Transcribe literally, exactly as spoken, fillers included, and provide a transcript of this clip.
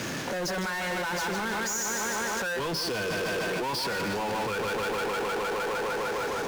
Those are my last remarks. Well said. Well said. Well put.